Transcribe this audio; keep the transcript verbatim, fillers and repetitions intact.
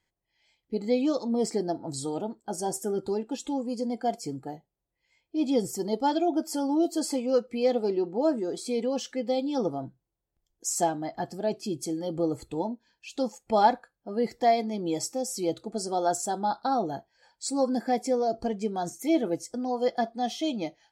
Перед ее мысленным взором застыла только что увиденная картинка. Единственная подруга целуется с ее первой любовью Сережкой Даниловым. Самое отвратительное было в том, что в парк, в их тайное место, Светку позвала сама Алла, словно хотела продемонстрировать новые отношения